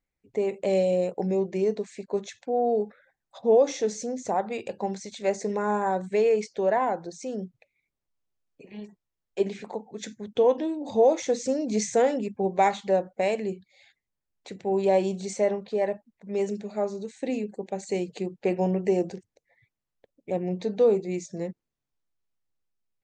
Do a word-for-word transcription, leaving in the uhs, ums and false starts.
te- é, o meu dedo ficou tipo roxo, assim, sabe? É como se tivesse uma veia estourado, assim. Ele, ele ficou tipo todo roxo, assim, de sangue por baixo da pele. Tipo, e aí disseram que era mesmo por causa do frio que eu passei, que pegou no dedo. É muito doido isso, né?